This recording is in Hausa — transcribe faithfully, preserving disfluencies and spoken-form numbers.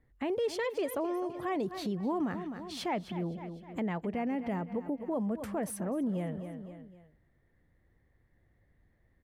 An dai shafe tsawon kwanaki goma sha biyu ana gudanar da bukukuwan mutuwar sarauniyar.